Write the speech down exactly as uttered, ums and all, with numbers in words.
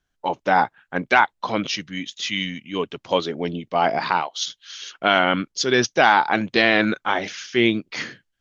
of that, and that contributes to your deposit when you buy a house. Um, so there's that. And then I think